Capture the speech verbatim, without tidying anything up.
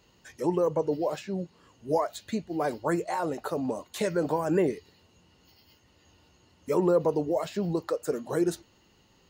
Your little brother watch you watch people like Ray Allen come up, Kevin Garnett. Your little brother watch you look up to the greatest